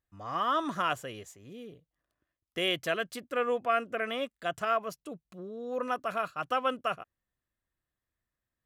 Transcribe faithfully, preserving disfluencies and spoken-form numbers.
मां हासयसि? ते चलच्चित्ररूपान्तरणे कथावस्तु पूर्णतः हतवन्तः।